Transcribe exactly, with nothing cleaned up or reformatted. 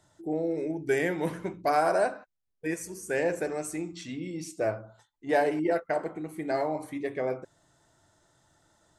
com o demo para ter sucesso, era uma cientista. E aí acaba que no final é uma filha que ela